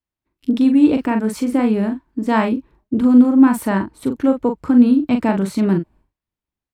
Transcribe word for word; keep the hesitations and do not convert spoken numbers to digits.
गिबि एकादशी जायो, जाय धनुरमासा शुक्ल पक्षनि एकादशीमोन।